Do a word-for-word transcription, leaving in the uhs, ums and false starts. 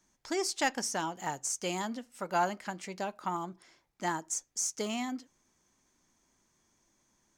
Please check us out at stand for god and country dot com. That's stand